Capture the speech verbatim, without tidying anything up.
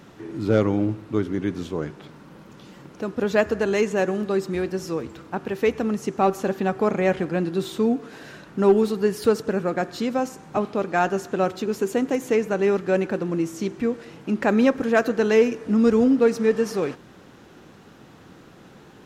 zero um barra dois mil e dezoito. Então, projeto de lei zero um barra dois mil e dezoito. A prefeita municipal de Serafina Corrêa, Rio Grande do Sul, no uso de suas prerrogativas outorgadas pelo artigo sessenta e seis da Lei Orgânica do Município, encaminha projeto de lei número um barra dois mil e dezoito.